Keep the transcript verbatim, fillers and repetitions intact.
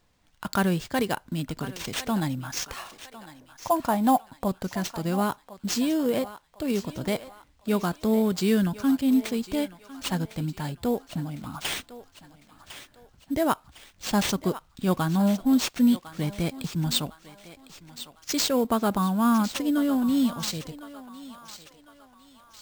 明るい光が見えてくる季節となりました。今回のポッドキャストでは自由へということで、ヨガと自由の関係について探ってみたいと思います。では早速ヨガの本質に触れていきましょう。師匠バガバンは次のように教えてくれます。